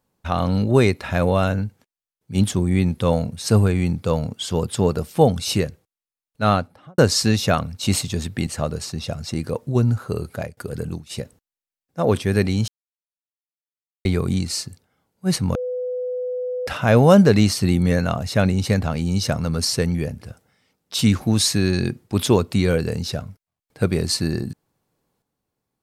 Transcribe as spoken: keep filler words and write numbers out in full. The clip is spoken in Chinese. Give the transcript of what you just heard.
常为台湾民主运动、社会运动所做的奉献。那他的思想其实就是毕超的思想，是一个温和改革的路线。那我觉得林有意思，为什么台湾的历史里面啊，像林献堂影响那么深远的，几乎是不做第二人想，特别是